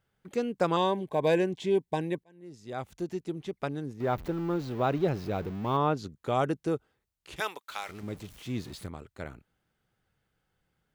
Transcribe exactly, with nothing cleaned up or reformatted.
ییٚتہِ کٮ۪ن تمام قبٲیلن چھِ پنٕنہِ پنٕنہِ ضِیافتہٕ تہٕ تِم چھِ پنٛنٮ۪ن ضِیافتن منٛز واریاہ زیادٕ ماز، گاڈٕ تہٕ کھٮ۪مب کھارنہٕ مٕتہِ چیٖز استعمال کران۔